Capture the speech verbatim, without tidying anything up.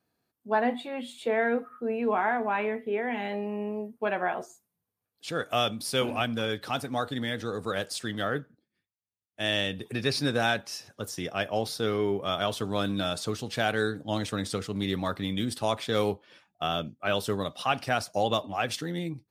why don't you share who you are, why you're here, and whatever else? Sure. Um, so I'm the content marketing manager over at StreamYard. And in addition to that, let's see, I also uh, I also run uh, Social Chatter, longest running social media marketing news talk show. Um, I also run a podcast all about live streaming.